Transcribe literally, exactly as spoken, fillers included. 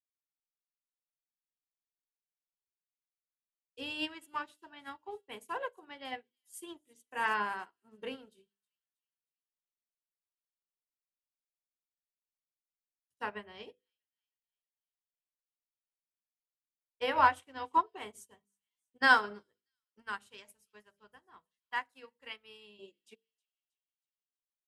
E o esmalte também não compensa. Olha como ele é simples para um brinde. Tá vendo aí? Eu acho que não compensa. Não, não, não achei essas coisas todas, não. Tá aqui o creme de.